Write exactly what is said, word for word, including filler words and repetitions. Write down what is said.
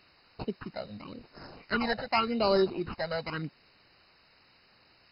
sixty thousand dollars. I mean, it's a thousand dollars each demo, but I'm